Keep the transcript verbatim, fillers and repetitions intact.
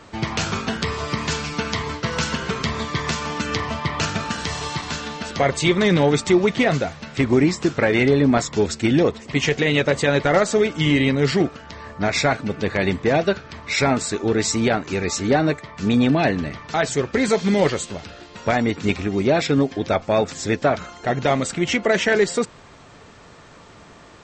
Спортивные новости уикенда. Фигуристы проверили московский лед. Впечатления Татьяны Тарасовой и Ирины Жук. На шахматных олимпиадах шансы у россиян и россиянок минимальные. А сюрпризов множество. Памятник Льву Яшину утопал в цветах. Когда москвичи прощались со...